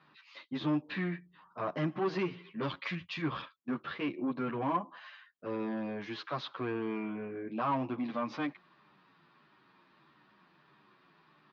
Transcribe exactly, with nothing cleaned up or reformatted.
Ils ont pu euh, imposer leur culture de près ou de loin euh, jusqu'à ce que là, en deux mille vingt-cinq,